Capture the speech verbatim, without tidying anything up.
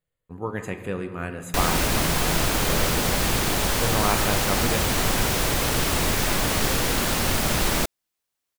And we're going to take Philly minus five. In the last matchup, we did.